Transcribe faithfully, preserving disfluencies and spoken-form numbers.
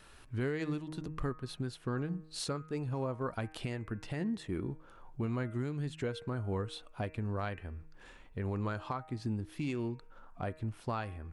Very little to the purpose, Miss Vernon. Something, however, I can pretend to. When my groom has dressed my horse, I can ride him. And when my hawk is in the field, I can fly him.